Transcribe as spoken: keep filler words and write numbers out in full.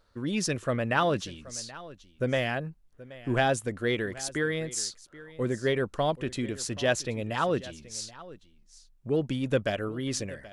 reason from analogies. The man who has the greater experience or the greater promptitude of suggesting analogies will be the better reasoner.